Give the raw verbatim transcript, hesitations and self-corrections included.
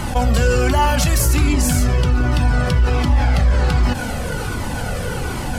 de la justice.